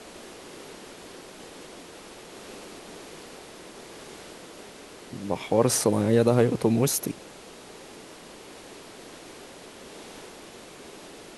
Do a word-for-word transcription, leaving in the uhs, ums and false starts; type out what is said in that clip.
البحار الصناعية ده هيقطم وسطي.